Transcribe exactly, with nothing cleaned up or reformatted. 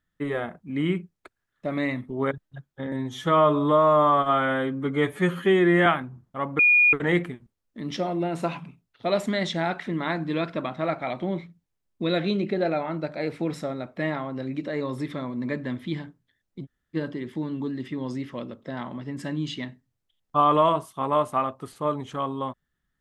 هي ليك. تمام. وإن شاء الله يبقى في خير يعني، ربنا يكرم. ان شاء الله يا صاحبي، خلاص ماشي، هقفل معاك دلوقتي ابعتها لك على طول. ولغيني كده لو عندك اي فرصة ولا بتاع، ولا لقيت اي وظيفة نقدم فيها، اديني كده تليفون قول لي في وظيفة ولا بتاع، وما تنسانيش يعني. خلاص خلاص، على اتصال إن شاء الله.